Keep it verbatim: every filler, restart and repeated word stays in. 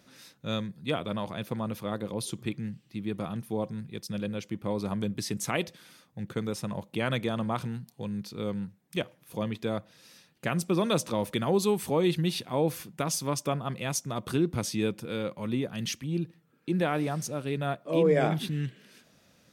Ähm, ja, dann auch einfach mal eine Frage rauszupicken, die wir beantworten. Jetzt in der Länderspielpause haben wir ein bisschen Zeit und können das dann auch gerne, gerne machen. Und ähm, ja, freue mich da ganz besonders drauf. Genauso freue ich mich auf das, was dann am ersten April passiert, äh, Olli. Ein Spiel in der Allianz Arena oh, in ja. München.